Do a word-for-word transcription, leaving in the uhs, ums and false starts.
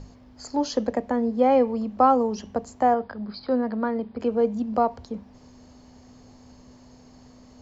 слушай братан я его ебало уже подставил как бы все нормально переводи бабки